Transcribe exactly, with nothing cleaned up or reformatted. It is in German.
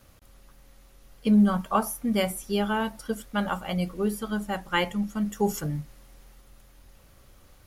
Im Nordosten der Sierra trifft man auf eine größere Verbreitung von Tuffen.